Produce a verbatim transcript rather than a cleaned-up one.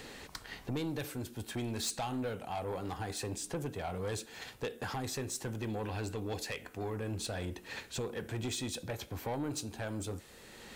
The main difference between the standard Arrow and the high sensitivity Arrow is that the high sensitivity model has the Wotec board inside, so it produces better performance in terms of